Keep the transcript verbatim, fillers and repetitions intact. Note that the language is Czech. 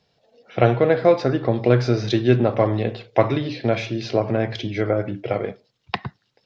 Franco nechal celý komplex zřídit na paměť padlých naší slavné křížové výpravy.